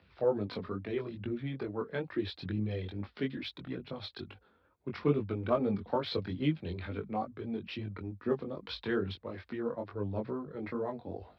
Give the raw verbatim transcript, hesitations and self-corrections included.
performance of her daily duty, there were entries to be made and figures to be adjusted, which would have been done in the course of the evening had it not been that she had been driven upstairs by fear of her lover and her uncle.